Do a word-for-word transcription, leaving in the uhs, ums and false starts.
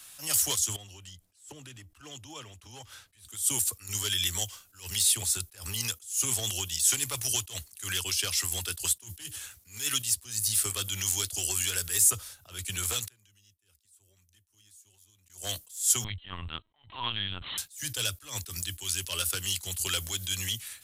Dernière fois ce vendredi, sonder des plans d'eau alentour, puisque sauf nouvel élément, leur mission se termine ce vendredi. Ce n'est pas pour autant que les recherches vont être stoppées, mais le dispositif va de nouveau être revu à la baisse, avec une vingtaine de militaires qui seront déployés sur zone durant ce week-end. En parallèle, suite à la plainte déposée par la famille contre la boîte de nuit,